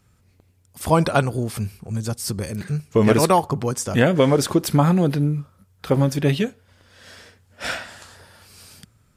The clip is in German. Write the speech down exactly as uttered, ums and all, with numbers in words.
Freund anrufen, um den Satz zu beenden. Wollen wir das, hat auch Geburtstag. Ja, wollen wir das kurz machen und dann treffen wir uns wieder hier?